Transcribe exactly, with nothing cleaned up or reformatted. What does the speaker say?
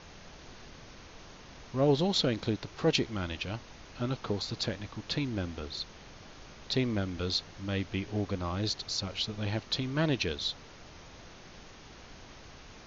Roles also include the project manager and of course the technical team members. Team members may be organised such that they have team managers.